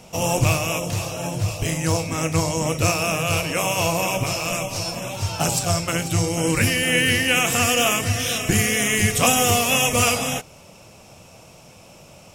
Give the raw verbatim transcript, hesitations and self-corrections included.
آبم بیا منو دریابم از غم دوری حرم بیتابم.